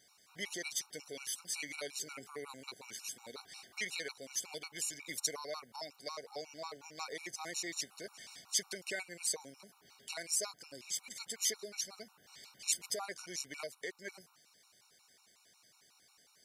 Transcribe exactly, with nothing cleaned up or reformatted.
Bir kere çıktım konuştum, sevgili Ali Çınar'ın programında konuştum o da. Bir kere konuştum, o da bir sürü iftiralar, banklar, onlar, bunlar, elli tane şey çıktı. Çıktım kendimi savundum. Kendisi hakkında hiçbir kötü bir şey konuşmadım. Hiçbir tane kırıcı bir laf etmedim.